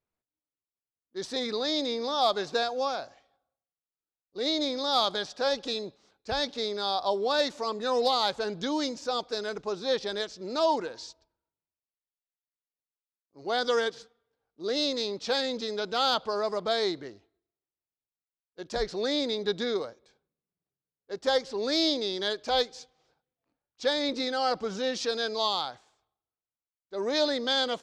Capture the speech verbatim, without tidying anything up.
You see, leaning love is that way. Leaning love is taking, taking uh, away from your life and doing something in a position. It's noticed. Whether it's leaning, changing the diaper of a baby. It takes leaning to do it. It takes leaning. It takes changing our position in life to really manifest